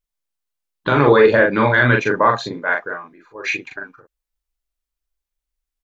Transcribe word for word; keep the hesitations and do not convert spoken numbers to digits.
Dunaway had no amateur boxing background before she turned pro.